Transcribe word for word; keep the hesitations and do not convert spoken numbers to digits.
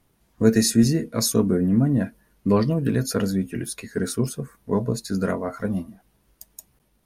В этой связи особое внимание должно уделяться развитию людских ресурсов в области здравоохранения.